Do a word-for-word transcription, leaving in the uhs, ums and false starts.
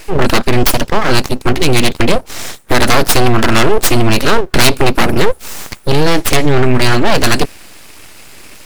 உங்களுக்கு அப்பியரன்ஸ் இருக்கும். அதை கிளிக் பண்ணிட்டு நீங்கள் எடிட் பண்ணி வேறு ஏதாவது சேஞ்ச் பண்ணுறதுனாலும் சேஞ்ச் பண்ணிக்கலாம். ட்ரை பண்ணி பாருங்கள். இல்லை சேஞ்ச் பண்ண முடியாமல் இதெல்லாத்தையும்